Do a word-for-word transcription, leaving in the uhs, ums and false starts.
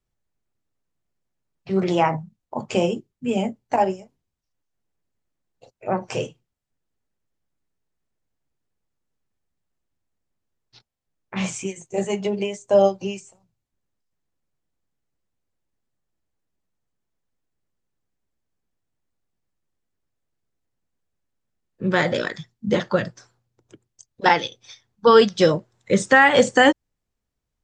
Julián. Ok, bien, está bien. Ok. Ay, sí, es que ese Juli es todo guiso. Vale, vale, de acuerdo. Vale, voy yo. Esta, esta